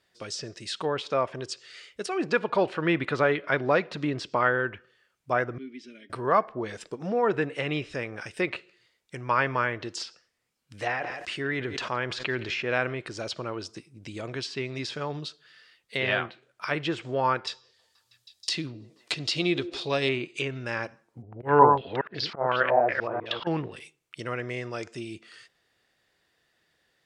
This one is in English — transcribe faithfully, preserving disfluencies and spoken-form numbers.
by synthy score stuff. And it's it's always difficult for me because I, I like to be inspired by the movies that I grew up with. But more than anything, I think in my mind, it's that period of time scared the shit out of me because that's when I was the, the youngest seeing these films. And yeah. I just want to continue to play in that world as far as like tonally. You know what I mean? Like the